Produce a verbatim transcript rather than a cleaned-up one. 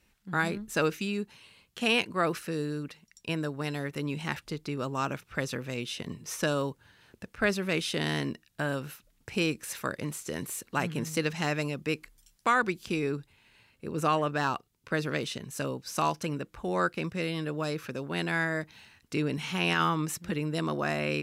mm-hmm. right? So if you can't grow food in the winter, then you have to do a lot of preservation. So the preservation of pigs, for instance, like mm-hmm. instead of having a big barbecue, it was all about preservation. So salting the pork and putting it away for the winter, doing hams, putting them away